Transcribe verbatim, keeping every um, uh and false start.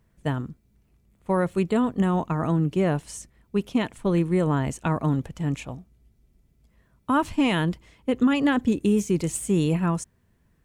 them. For if we don't know our own gifts, we can't fully realize our own potential. Offhand, it might not be easy to see how